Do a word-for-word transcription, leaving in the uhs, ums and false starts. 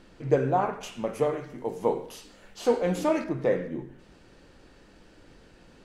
the large majority of votes. So I'm sorry to tell you,